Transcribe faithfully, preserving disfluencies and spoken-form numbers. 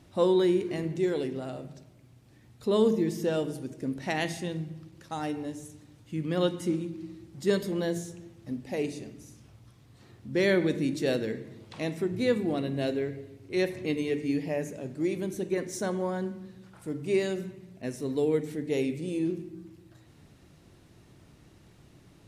Holy and dearly loved, clothe yourselves with compassion, kindness, humility, gentleness, and patience. Bear with each other and forgive one another. If any of you has a grievance against someone, forgive as the Lord forgave you.